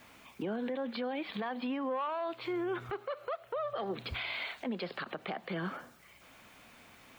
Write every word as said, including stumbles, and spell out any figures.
Your little Joyce loves you all, too. Oh, let me just pop a pep pill.